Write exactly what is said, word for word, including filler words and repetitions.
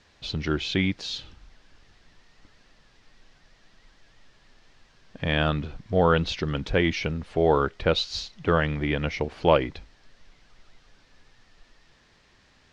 passenger seats, and more instrumentation for tests during the initial flight.